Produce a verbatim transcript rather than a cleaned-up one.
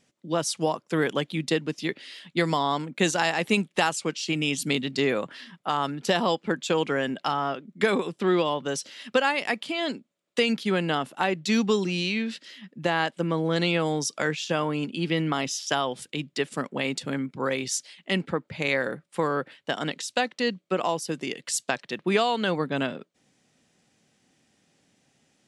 let's walk through it like you did with your, your mom. Because I, I think that's what she needs me to do um, to help her children uh, go through all this. But I, I can't thank you enough. I do believe that the millennials are showing even myself a different way to embrace and prepare for the unexpected, but also the expected. We all know we're going to